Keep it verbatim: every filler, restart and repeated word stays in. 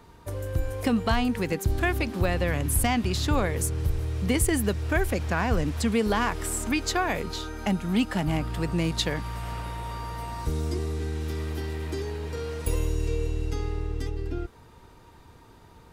Combined with its perfect weather and sandy shores, this is the perfect island to relax, recharge, and reconnect with nature.